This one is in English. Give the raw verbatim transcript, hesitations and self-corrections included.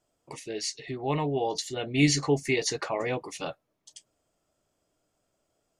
choreographers who won awards for their musical theatre choreographer.